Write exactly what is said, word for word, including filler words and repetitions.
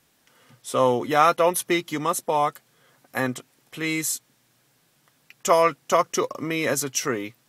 So, yeah, don't speak, you must bark. And please talk, talk to me as a tree.